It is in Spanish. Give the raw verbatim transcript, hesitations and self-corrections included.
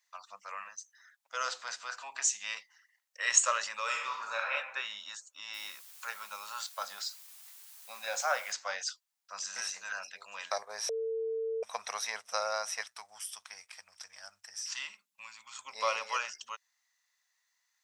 a los pantalones, pero después pues como que sigue estableciendo vínculos con la gente y, y frecuentando esos espacios donde ya sabe que es para eso. Entonces sí, es interesante sí, como él. Tal vez encontró cierta, cierto gusto que, que no tenía antes. Sí, un gusto culpable eh, por, el, por